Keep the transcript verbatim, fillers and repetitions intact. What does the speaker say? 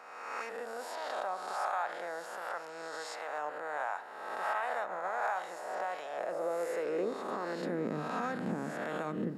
We've been listening to Doctor Scott Garrison from the University of Alberta. To find out more about his study, as well as a link commentary and podcast by Doctor